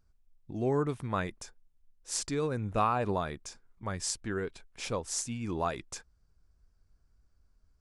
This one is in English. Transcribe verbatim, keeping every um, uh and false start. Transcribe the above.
Lord of might, still in thy light my spirit shall see light.